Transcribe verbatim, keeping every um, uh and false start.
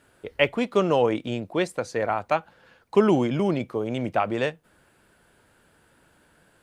È qui con noi in questa serata colui, l'unico, inimitabile